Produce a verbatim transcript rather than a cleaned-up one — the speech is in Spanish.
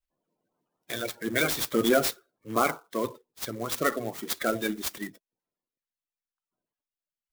En las primeras historias, Mark Todd se muestra como fiscal del distrito.